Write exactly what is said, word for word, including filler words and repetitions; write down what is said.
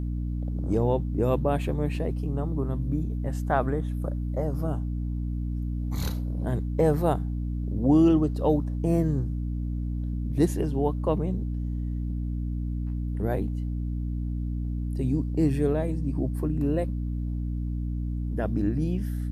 Your, your Basham Rashai kingdom gonna be established forever and ever, world without end. This is what coming, right? So you Israelites, the hopeful elect that believe